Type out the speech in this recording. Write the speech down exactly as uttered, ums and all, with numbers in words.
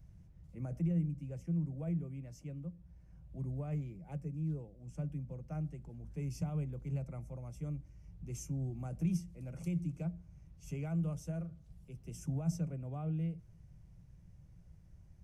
En materia de mitigación, Uruguay lo viene haciendo. Uruguay ha tenido un salto importante, como ustedes saben, lo que es la transformación de su matriz energética, llegando a ser este, su base renovable